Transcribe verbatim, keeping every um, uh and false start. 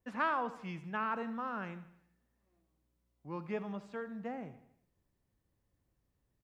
his house, he's not in mine. We'll give him a certain day.